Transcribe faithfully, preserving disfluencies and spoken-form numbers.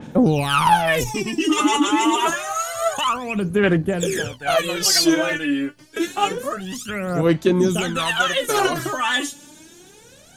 Why? I don't want to do it again. I'm not going to lie to you. I'm pretty sure. We can use another. It's gonna crash.